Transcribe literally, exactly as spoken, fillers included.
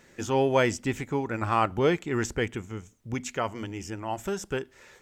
It's always difficult and hard work, irrespective of which government is in office, but